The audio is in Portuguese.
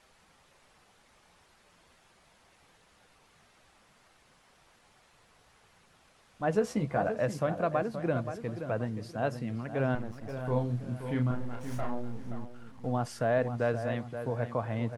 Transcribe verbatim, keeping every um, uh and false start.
Mas assim, cara, é só em trabalhos grandes que eles pedem isso, né? Assim, uma grana, assim, se for um, um filme, uma animação, um- uma série, um desenho que for recorrente,